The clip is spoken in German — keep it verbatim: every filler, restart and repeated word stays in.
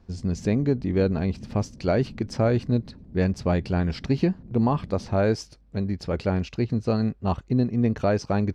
Das ist eine Senke, die werden eigentlich fast gleich gezeichnet, werden zwei kleine Striche gemacht. Das heißt, wenn die zwei kleinen Striche sind, nach innen in den Kreis reingezogen,